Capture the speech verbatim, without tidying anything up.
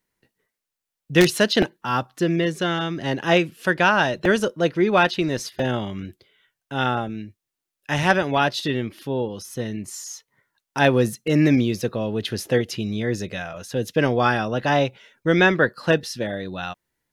There's such an optimism, and I forgot there was a, like rewatching this film. Um, I haven't watched it in full since I was in the musical, which was thirteen years ago. So it's been a while. Like I remember clips very well.